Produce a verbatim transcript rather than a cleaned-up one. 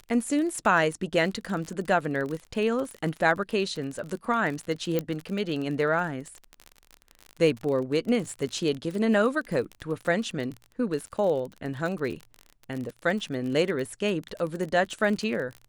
And soon spies began to come to the governor with tales and fabrications of the crimes that she had been committing in their eyes. They bore witness that she had given an overcoat to a Frenchman who was cold and hungry, and the Frenchman later escaped over the Dutch frontier.